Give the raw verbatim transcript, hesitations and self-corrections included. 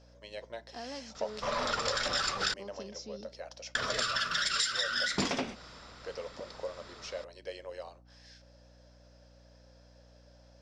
eredményeknek. Még nem annyira voltak jártasak. Például pont a koronavírus járvány idején olyan